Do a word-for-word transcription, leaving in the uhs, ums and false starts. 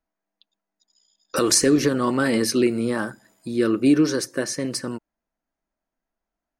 El seu genoma és linear i el virus està sense envoltar.